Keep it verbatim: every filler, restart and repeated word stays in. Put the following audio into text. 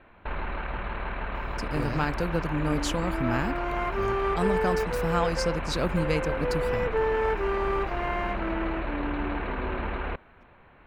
En dat maakt ook dat ik me nooit zorgen maak. De andere kant van het verhaal is dat ik dus ook niet weet waar ik naartoe ga.